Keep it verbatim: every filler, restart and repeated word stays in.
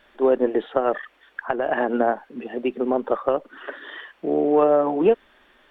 العدوان اللي صار على أهلنا بهذيك المنطقة ويبقى